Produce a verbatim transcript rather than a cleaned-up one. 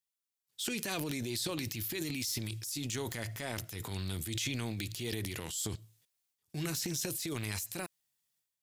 Sui tavoli dei soliti fedelissimi si gioca a carte con vicino un bicchiere di rosso. Una sensazione astratta